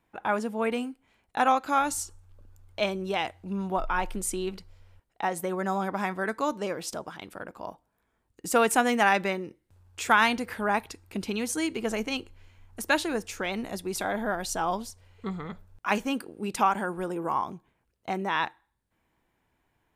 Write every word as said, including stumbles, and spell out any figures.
I was avoiding at all costs. And yet what I conceived as they were no longer behind vertical, they were still behind vertical. So it's something that I've been trying to correct continuously, because I think, especially with Trin, as we started her ourselves, mm-hmm. I think we taught her really wrong. And that